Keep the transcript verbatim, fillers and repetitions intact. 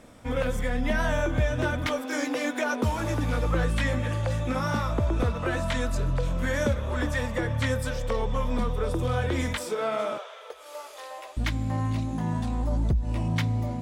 Разгоняя пена кровь, ты не готовит, не надо прости мне, нам надо проститься, вверх улететь как птица, чтобы вновь раствориться.